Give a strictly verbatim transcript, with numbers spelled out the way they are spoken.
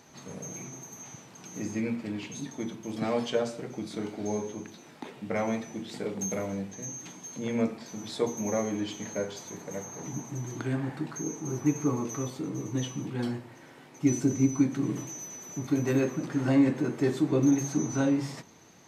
издигнати личности, които познават Шастра, които се ръководят от браманите, които следват браманите и имат висок морал и лични качества и характер. Време тук възниква въпроса в днешно време. Тия съдии, които определят наказанията, те свободни ли са от завист?